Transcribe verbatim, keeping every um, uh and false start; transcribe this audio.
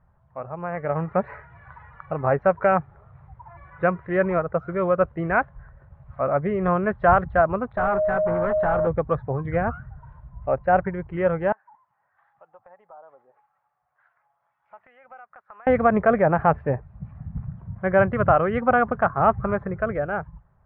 और हम आए ग्राउंड पर और भाई साहब का जंप क्लियर नहीं हो रहा था। सुबह हुआ था तीन आठ और अभी इन्होंने चार चार मतलब चार चार नहीं हुए चार दो के अप्रोक्स पहुँच गया और चार फीट भी क्लियर हो गया और दोपहरी बारह बजे। साथी एक बार आपका समय एक बार निकल गया ना हाथ से, मैं गारंटी बता रहा हूँ, एक बार आपका हाथ समय से निकल गया ना